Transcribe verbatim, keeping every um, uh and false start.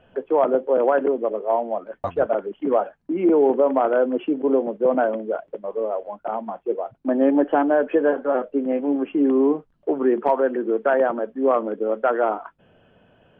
တချို့ကလည်းတွေ့ဝိုက်လို့တော့ကောင်းပါလေဖြတ်တာတွေရှိပါတယ်ဒီဟိုဘက်မှာလည်းမရှိဘူးလို့မပြောနိုင်ဘူးကြကျွန်တော်တို့ကဝန်ကားမှာဖြစ်ပါတယ်မငြိမ်မချမ်းတဲ့ဖြစ်တဲ့အတွက်တည်ငြိမ်မှုမရှိဘူးဥပဒေဖောက်တဲ့လူတွေတိုက်ရမယ်ပြုရမယ်ဆိုတော့တက်က